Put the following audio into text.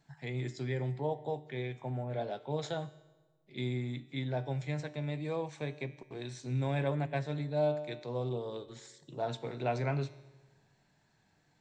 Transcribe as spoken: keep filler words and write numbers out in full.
eh, estudiar un poco, que cómo era la cosa. Y, y la confianza que me dio fue que pues no era una casualidad que todos los las, las grandes